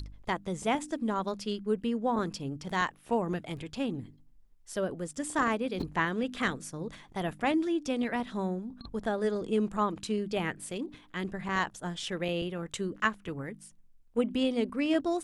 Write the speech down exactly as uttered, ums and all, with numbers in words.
hoped that the zest of novelty would be wanting to that form of entertainment. So it was decided in family council that a friendly dinner at home, with a little impromptu dancing and perhaps a charade or two afterwards, would be an agreeable